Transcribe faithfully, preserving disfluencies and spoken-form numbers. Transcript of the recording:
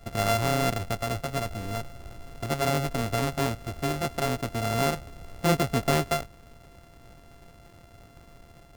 trabajar, reparar esta característica. Entonces por eso comenzamos con los fusibles francotirador ciento cincuenta